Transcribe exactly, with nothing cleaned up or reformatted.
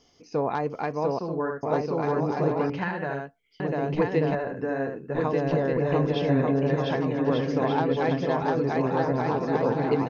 So I've I've also so worked like, so I was like in Canada. Within, within uh, the the healthcare industry, so I was I could I I I